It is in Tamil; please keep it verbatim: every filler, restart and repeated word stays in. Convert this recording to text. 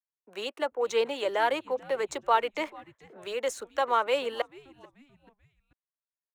வீட்ல பூஜைன்னு எல்லாரையும் கூப்பிட்டு வச்சு பாடிட்டு வீடு சுத்தமாவே இல்ல.